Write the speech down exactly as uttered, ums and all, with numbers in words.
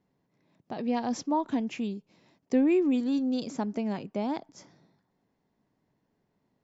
but we are a small country do we really need something like that